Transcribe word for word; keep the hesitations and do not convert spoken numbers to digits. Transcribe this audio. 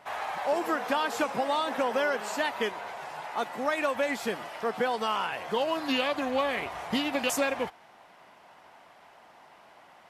Over Dasha Polanco there at second. A great ovation for Bill Nye. Going the other way. He even said it before.